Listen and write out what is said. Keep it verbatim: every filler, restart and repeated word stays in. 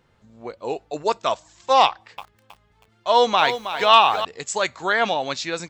Wait, oh, oh, what the fuck? Oh my, oh my god. god. It's like grandma when she doesn't